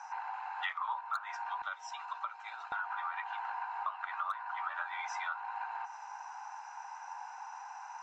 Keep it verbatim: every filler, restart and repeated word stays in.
Llegó a disputar cinco partidos con el primer equipo, aunque no en primera división.